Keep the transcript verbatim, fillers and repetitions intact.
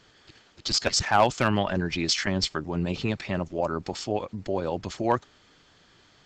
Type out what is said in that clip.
Discuss how thermal energy is transferred when making a pan of water before boil before